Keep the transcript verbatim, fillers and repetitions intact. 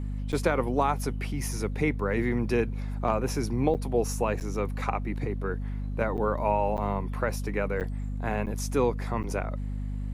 just out of lots of pieces of paper. I even did, uh, this is multiple slices of copy paper that were all um, pressed together, and it still comes out.